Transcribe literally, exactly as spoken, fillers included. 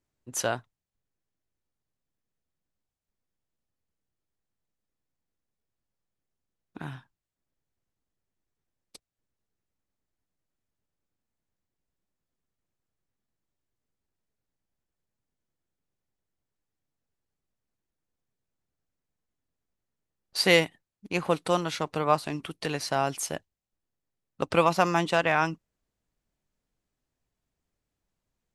Pensa. Ah, sì, io col tonno ci ho provato in tutte le salse. L'ho provato a mangiare anche